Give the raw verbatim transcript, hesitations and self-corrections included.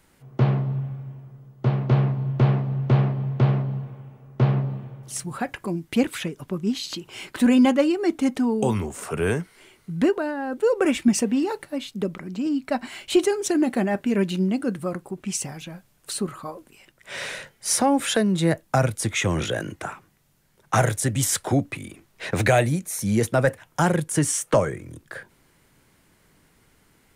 Słuchaczką pierwszej opowieści, której nadajemy tytuł Onufry, była, wyobraźmy sobie, jakaś dobrodziejka siedząca na kanapie rodzinnego dworku pisarza w Surchowie. Są wszędzie arcyksiążęta, arcybiskupi. W Galicji jest nawet arcystolnik.